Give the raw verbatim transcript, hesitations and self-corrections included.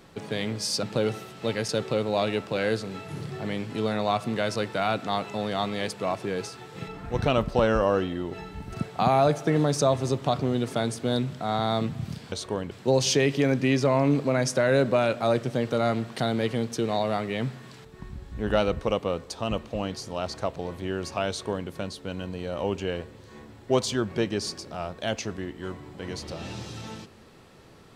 things. I play with, like I said, play with a lot of good players, and I mean, you learn a lot from guys like that, not only on the ice but off the ice. What kind of player are you? Uh, I like to think of myself as a puck-moving defenseman. Um, Scoring. A little shaky in the D zone when I started, but I like to think that I'm kind of making it to an all-around game. You're a guy that put up a ton of points in the last couple of years, highest scoring defenseman in the uh, O J. What's your biggest uh, attribute, your biggest uh,